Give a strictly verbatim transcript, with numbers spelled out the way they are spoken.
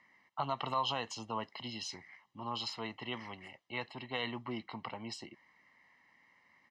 Она продолжает создавать кризисы, множа свои требования и отвергая любые компромиссы.